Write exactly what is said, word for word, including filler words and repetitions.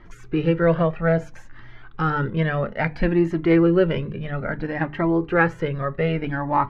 behavioral health risks, um, you know, activities of daily living, you know, or do they have trouble dressing or bathing or walking?